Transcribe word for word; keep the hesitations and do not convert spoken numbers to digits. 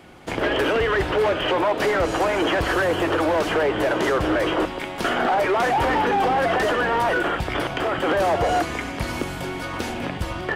Civilian reports from up here, a plane just crashed into the World Trade Center for your information. Alright, line attention, line attention Manhattan. Trucks available.